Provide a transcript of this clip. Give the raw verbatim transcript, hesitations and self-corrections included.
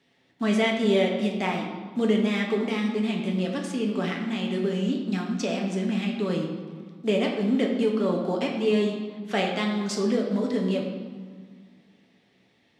Ngoài ra thì ờ, hiện tại Moderna cũng đang tiến hành thử nghiệm vaccine của hãng này đối với nhóm trẻ em dưới mười hai tuổi. Để đáp ứng được yêu cầu của F D A phải tăng số lượng mẫu thử nghiệm